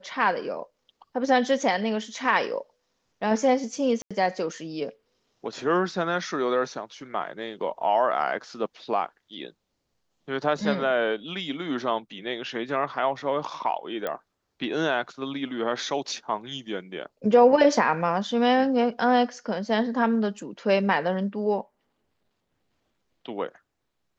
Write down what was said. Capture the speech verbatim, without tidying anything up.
差的油，它不像之前那个是差油，然后现在是清一色加九十一。我其实现在是有点想去买那个 R X 的 plug-in， 因为它现在利率上比那个谁竟然还要稍微好一点，比 N X 的利率还稍强一点点。你知道为啥吗？是因为 N X 可能现在是他们的主推，买的人多。对。